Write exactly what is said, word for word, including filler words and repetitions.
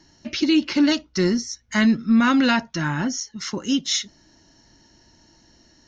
Deputy collectors and mamlatdars for each